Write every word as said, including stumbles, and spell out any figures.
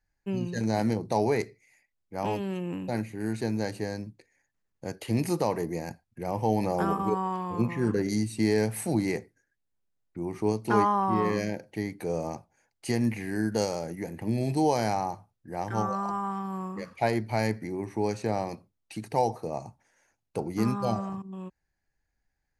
嗯，现在还没有到位，然后嗯，暂时现在先呃停资到这边，然后呢，我就从事的哦，一些副业，比如说做一哦，些这个兼职的远程工作呀，然后啊也哦，拍一拍，比如说像 TikTok 啊、抖音啊，哦，